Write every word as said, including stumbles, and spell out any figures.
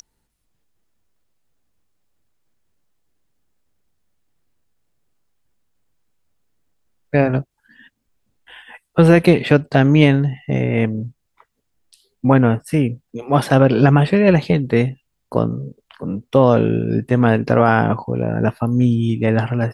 Claro. O sea que yo también, eh, bueno, sí, vamos a ver, la mayoría de la gente con, con todo el tema del trabajo, la, la familia, las relaciones,